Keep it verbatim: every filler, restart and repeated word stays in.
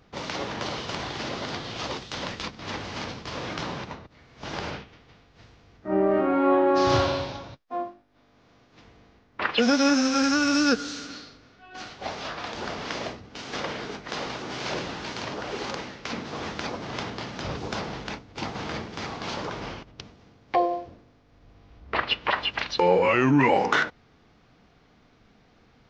Oh, I rock.